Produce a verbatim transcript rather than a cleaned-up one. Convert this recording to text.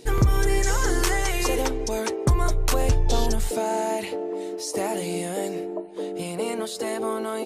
The morning all late. Say the word, on my way, bonafide stallion. Ain't no stable, no.